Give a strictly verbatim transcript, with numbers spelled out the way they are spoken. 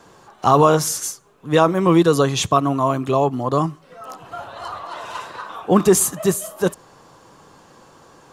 Aber es, wir haben immer wieder solche Spannungen auch im Glauben, oder? Und das, das, das